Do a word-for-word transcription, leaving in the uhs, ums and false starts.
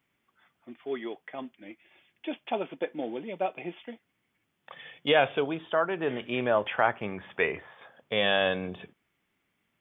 and for your company. Just tell us a bit more, will you, about the history? Yeah, so we started in the email tracking space, and